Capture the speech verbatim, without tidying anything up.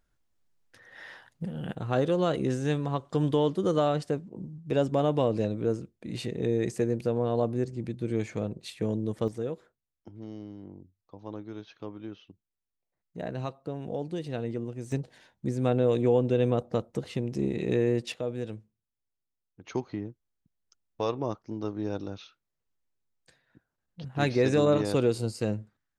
Ya, hayrola, iznim hakkım doldu da daha işte biraz bana bağlı yani biraz bir şey, e, istediğim zaman alabilir gibi duruyor şu an, iş yoğunluğu fazla yok. Hmm, kafana göre çıkabiliyorsun. Yani hakkım olduğu için hani yıllık izin, bizim hani o yoğun dönemi atlattık, şimdi e, çıkabilirim. E, çok iyi. Var mı aklında bir yerler? Ha, Gitmek gezi istediğin bir olarak yer? soruyorsun sen.